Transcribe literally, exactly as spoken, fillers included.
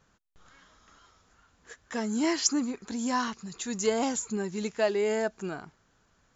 конечно приятно чудесно великолепно